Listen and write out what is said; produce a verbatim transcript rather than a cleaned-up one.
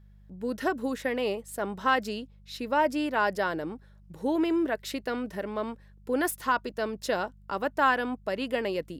बुधभूषणे सम्भाजी शिवाजीराजानं भूमिं रक्षितं धर्मं पुनःस्थापितं च अवतारं परिगणयति।